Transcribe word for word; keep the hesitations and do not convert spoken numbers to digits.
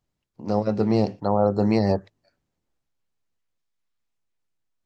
Não é da minha, não era da minha época.